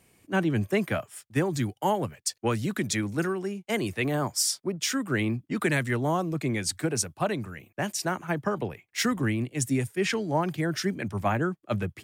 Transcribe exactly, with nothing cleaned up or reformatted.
not even think of. They'll do all of it, while you can do literally anything else. With TruGreen, you can have your lawn looking as good as a putting green. That's not hyperbole. TruGreen is the official lawn care treatment provider of the